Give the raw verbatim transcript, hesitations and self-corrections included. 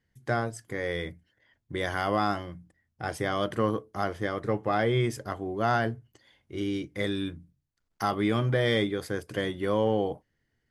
turistas que viajaban hacia otro, hacia otro país a jugar y el avión de ellos se estrelló